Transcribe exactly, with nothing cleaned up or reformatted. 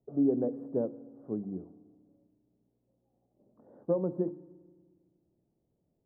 be a next step for you. Romans six